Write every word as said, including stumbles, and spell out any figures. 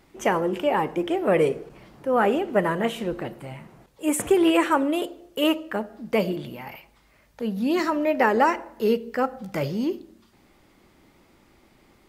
चावल के आटे के वड़े। तो आइए बनाना शुरू करते हैं। इसके लिए हमने एक कप दही लिया है, तो ये हमने डाला एक कप दही।